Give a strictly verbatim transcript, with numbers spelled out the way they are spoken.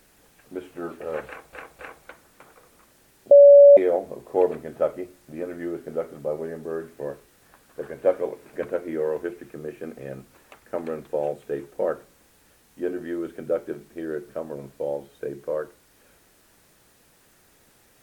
Mister Uh, of Corbin, Kentucky. The interview was conducted by William Burge for the Kentucky, Kentucky Oral History Commission and Cumberland Falls State Park. The interview was conducted here at Cumberland Falls State Park.